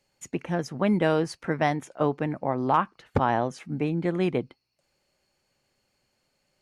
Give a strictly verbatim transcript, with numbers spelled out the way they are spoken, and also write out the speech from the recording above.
It's because Windows prevents open or locked files from being deleted.